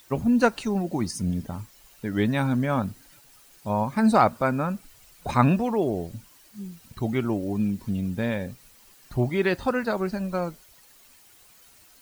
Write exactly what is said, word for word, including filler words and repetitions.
혼자 키우고 있습니다. 왜냐하면 어, 한수 아빠는 광부로 음. 독일로 온 분인데 독일에 터를 잡을 생각이